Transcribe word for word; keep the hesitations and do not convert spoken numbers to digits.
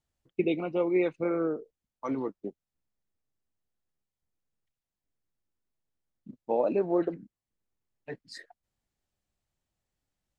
की देखना चाहोगे या फिर हॉलीवुड की? बॉलीवुड। अच्छा।